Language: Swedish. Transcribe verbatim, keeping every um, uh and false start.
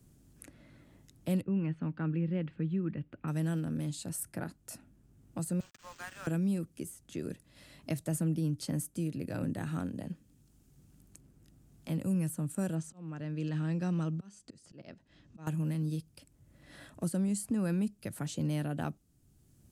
En unge som kan bli rädd för ljudet av en annan människas skratt och som inte vågar röra mjukisdjur eftersom de inte känns tydliga under handen. En unge som förra sommaren ville ha en gammal bastuslev var hon än gick och som just nu är mycket fascinerad av